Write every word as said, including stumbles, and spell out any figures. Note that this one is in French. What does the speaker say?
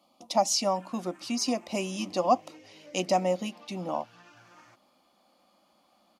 L'exploitation couvre plusieurs pays d'Europe et d'Amérique du Nord.